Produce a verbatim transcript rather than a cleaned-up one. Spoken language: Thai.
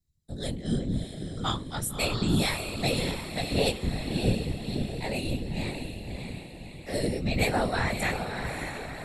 อื่นๆของออสเตรเลียไปประเทศอะไรอย่างเงี้ยคือไม่ได้แบบว่าจัด